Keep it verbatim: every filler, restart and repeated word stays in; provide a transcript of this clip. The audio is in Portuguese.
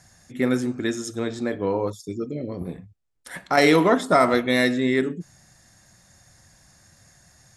pequenas empresas, grandes negócios, tem toda uma ordem. Aí eu gostava de ganhar dinheiro